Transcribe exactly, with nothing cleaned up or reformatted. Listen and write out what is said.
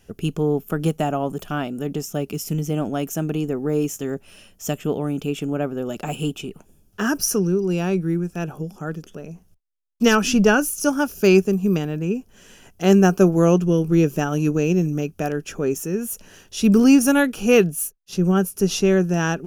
People forget that all the time. They're just like, as soon as they don't like somebody, their race, their sexual orientation, whatever, they're like, I hate you. Absolutely. I agree with that wholeheartedly. Now, she does still have faith in humanity and that the world will reevaluate and make better choices. She believes in our kids. She wants to share that